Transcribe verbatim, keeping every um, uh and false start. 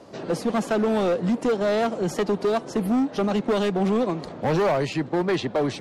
Sur un salon littéraire, cet auteur, c'est vous, Jean-Marie Poiret, bonjour. Bonjour, je suis paumé, je sais pas où je suis.